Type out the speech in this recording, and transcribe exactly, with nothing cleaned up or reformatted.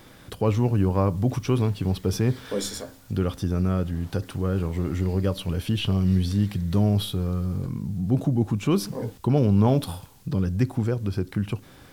Trois jours, il y aura beaucoup de choses hein, qui vont se passer. Oui, c'est ça. De l'artisanat, du tatouage. Alors je, je regarde sur l'affiche, hein, musique, danse, euh, beaucoup, beaucoup de choses. Ouais. Comment on entre dans la découverte de cette culture ?